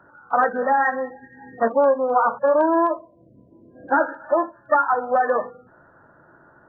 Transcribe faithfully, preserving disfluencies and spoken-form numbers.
رجلان تصوموا وأفطروا قد خف أوله